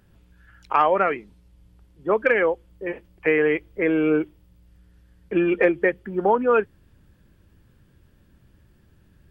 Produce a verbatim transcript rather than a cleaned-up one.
Ahora bien, yo creo que el, el, el testimonio del